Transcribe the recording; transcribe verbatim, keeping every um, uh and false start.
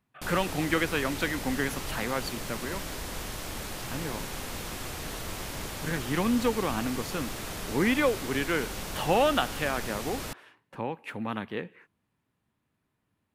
그런 공격에서, 영적인 공격에서 자유할 수 있다고요? 아니요. 우리가 이론적으로 아는 것은 오히려 우리를 더 나태하게 하고 더 교만하게